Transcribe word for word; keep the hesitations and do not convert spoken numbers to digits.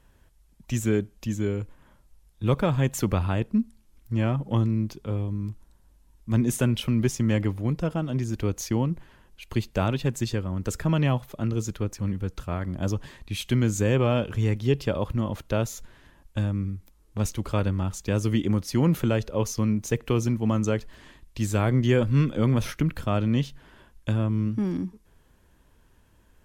diese, diese Lockerheit zu behalten, ja, und ähm, man ist dann schon ein bisschen mehr gewohnt daran, an die Situation, sprich dadurch halt sicherer. Und das kann man ja auch auf andere Situationen übertragen. Also die Stimme selber reagiert ja auch nur auf das, ähm, was du gerade machst. Ja, so wie Emotionen vielleicht auch so ein Sektor sind, wo man sagt, die sagen dir, hm, irgendwas stimmt gerade nicht. Ähm, hm.